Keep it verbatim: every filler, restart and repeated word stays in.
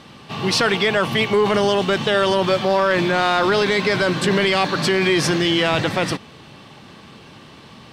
We started getting our feet moving a little bit there, a little bit more, and uh, really didn't give them too many opportunities in the uh, defensive.